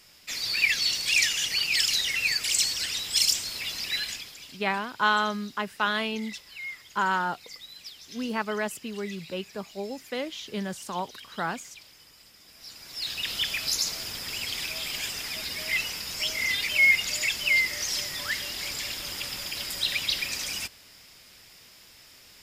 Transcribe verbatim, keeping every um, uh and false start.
Yeah, um, I find uh, we have a recipe where you bake the whole fish in a salt crust.